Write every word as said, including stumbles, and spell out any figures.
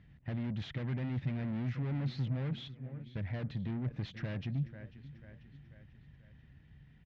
Have you discovered anything unusual, Missus Morse, that had to do with this tragedy?